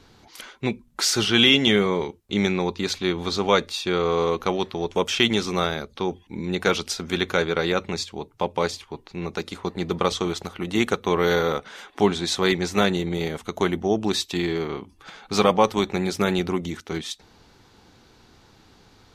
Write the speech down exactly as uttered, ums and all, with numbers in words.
Ну, к сожалению, именно вот если вызывать кого-то вот вообще не зная, то, мне кажется, велика вероятность вот попасть вот на таких вот недобросовестных людей, которые, пользуясь своими знаниями в какой-либо области, зарабатывают на незнании других. То есть